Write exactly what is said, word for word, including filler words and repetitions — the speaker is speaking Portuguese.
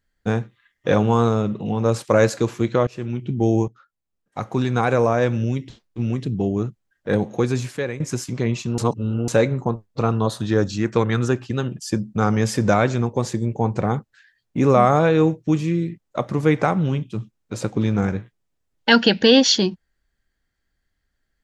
né? É uma, uma das praias que eu fui que eu achei muito boa. A culinária lá é muito, muito boa. É coisas diferentes assim que a gente não, não consegue encontrar no nosso dia a dia, pelo menos aqui na, ci- na minha cidade eu não consigo encontrar. E lá eu pude aproveitar muito essa culinária. É o quê? Peixe?